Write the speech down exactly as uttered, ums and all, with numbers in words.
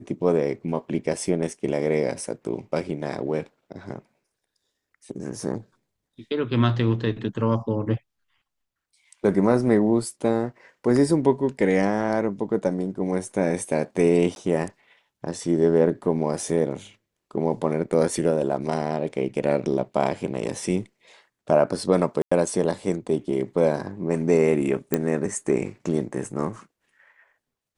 tipo de como aplicaciones que le agregas a tu página web. Ajá. Sí, sí, sí. ¿Y qué es lo que más te gusta de tu trabajo, Luis? Lo que más me gusta, pues es un poco crear, un poco también como esta estrategia, así de ver cómo hacer, cómo poner todo así lo de la marca y crear la página y así, para pues bueno, apoyar así a la gente que pueda vender y obtener este clientes, ¿no?